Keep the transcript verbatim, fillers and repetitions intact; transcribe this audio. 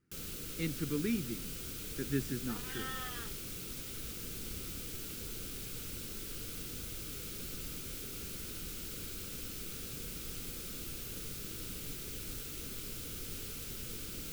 into believing that this is not true.